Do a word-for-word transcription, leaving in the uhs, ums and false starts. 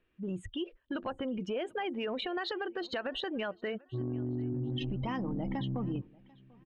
bliskich lub o tym, gdzie znajdują się nasze wartościowe przedmioty. W szpitalu lekarz powie: